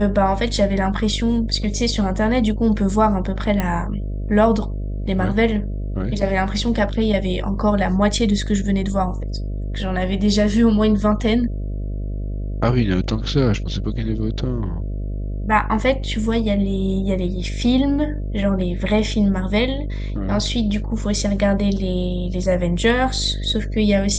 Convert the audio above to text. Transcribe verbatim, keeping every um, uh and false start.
Heu, bah, en fait, j'avais l'impression parce que tu sais, sur internet, du coup, on peut voir à peu près la l'ordre des Ouais, Marvel et ouais. j'avais l'impression qu'après, il y avait encore la moitié de ce que je venais de voir, en fait. Que j'en avais déjà vu au moins une vingtaine. Ah oui, il y en a autant que ça, je pensais pas qu'il y en avait autant. Bah, en fait, tu vois, il y a les il y a les films, genre les vrais films Marvel et Ouais. ensuite, du coup, faut aussi regarder les les Avengers, sauf qu'il y a aussi